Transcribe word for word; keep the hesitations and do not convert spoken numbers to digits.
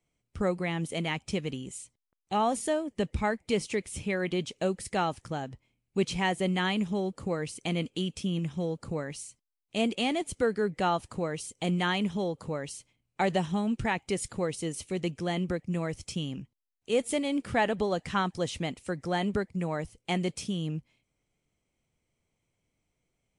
programs, and activities. Also, the Park District's Heritage Oaks Golf Club, which has a nine-hole course and an eighteen-hole course, and Annettsburger Golf Course and nine-hole course are the home practice courses for the Glenbrook North team. It's an incredible accomplishment for Glenbrook North and the team